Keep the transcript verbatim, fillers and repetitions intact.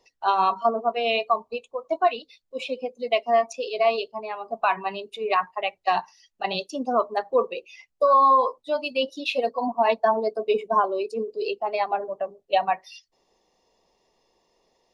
আহ ভালোভাবে কমপ্লিট করতে পারি, তো সেক্ষেত্রে দেখা যাচ্ছে এরাই এখানে আমাকে পার্মানেন্টলি রাখার একটা মানে চিন্তা ভাবনা করবে। তো যদি দেখি সেরকম হয় তাহলে তো বেশ ভালোই, যেহেতু এখানে আমার মোটামুটি আমার